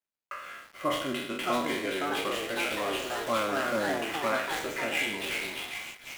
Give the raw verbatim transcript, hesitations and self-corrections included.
Thrust into the target area for a specialised ion-carrying flat suppression mission.